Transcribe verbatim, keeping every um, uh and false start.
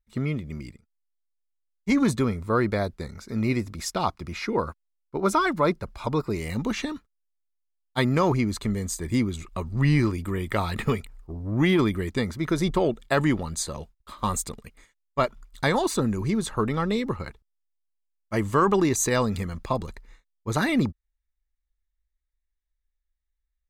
community meeting. He was doing very bad things and needed to be stopped, to be sure, but was I right to publicly ambush him? I know he was convinced that he was a really great guy doing really great things because he told everyone so constantly. But I also knew he was hurting our neighborhood. By verbally assailing him in public, was I any